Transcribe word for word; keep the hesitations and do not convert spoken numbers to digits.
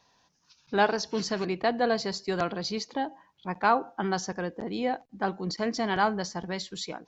La responsabilitat de la gestió del registre recau en la Secretaria del Consell General de Serveis Socials.